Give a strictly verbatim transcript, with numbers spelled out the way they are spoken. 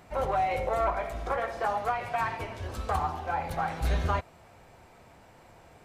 Away, or put herself right back into the spot, right, right, just like